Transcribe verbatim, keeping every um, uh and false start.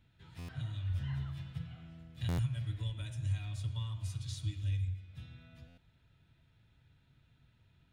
Um, and I remember going back to the house. Her mom was such a sweet lady.